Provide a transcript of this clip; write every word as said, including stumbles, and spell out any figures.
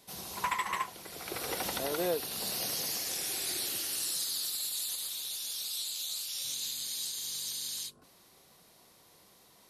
There it is.